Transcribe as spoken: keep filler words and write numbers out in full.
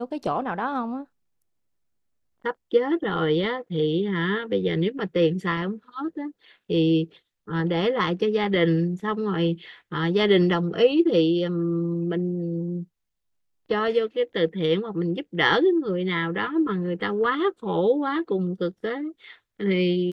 có cái chỗ nào đó không á? Sắp chết rồi á thì hả, bây giờ nếu mà tiền xài không hết á thì ờ, để lại cho gia đình, xong rồi ờ, gia đình đồng ý thì ừm, mình cho vô cái từ thiện, hoặc mình giúp đỡ cái người nào đó mà người ta quá khổ quá cùng cực á, thì